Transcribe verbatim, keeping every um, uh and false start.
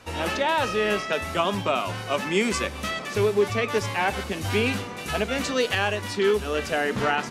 Now, jazz is a gumbo of music. So it would take this African beat and eventually add it to military brass